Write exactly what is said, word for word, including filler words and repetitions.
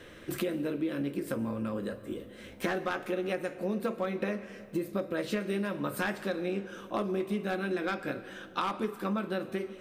इसके अंदर भी आने की संभावना हो जाती है। खैर, बात करेंगे ऐसा कौन सा पॉइंट है जिस पर प्रेशर देना, मसाज करनी और मेथी दाना लगाकर आप इस कमर दर्द से